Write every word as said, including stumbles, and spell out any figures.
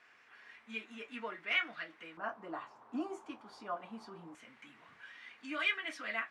Y, y, y volvemos al tema de las instituciones y sus incentivos. Y hoy en Venezuela